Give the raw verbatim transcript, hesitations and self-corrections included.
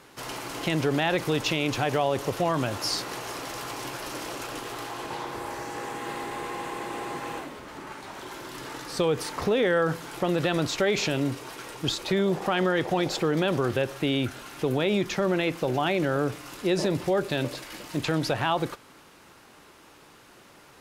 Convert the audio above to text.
can dramatically change hydraulic performance. So it's clear from the demonstration, there's two primary points to remember, that the, the way you terminate the liner is important in terms of how the